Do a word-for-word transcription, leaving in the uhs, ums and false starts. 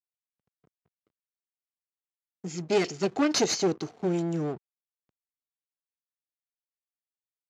сбер закончи всю эту хуйню